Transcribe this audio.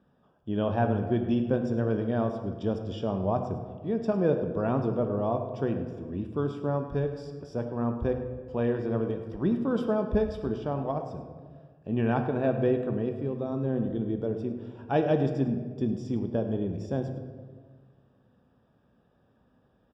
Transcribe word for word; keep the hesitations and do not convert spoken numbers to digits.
you know, having a good defense and everything else with just Deshaun Watson. You're going to tell me that the Browns are better off trading three first-round picks, a second-round pick, players and everything, three first-round picks for Deshaun Watson, and you're not going to have Baker Mayfield on there and you're going to be a better team? I, I just didn't didn't see what that made any sense. But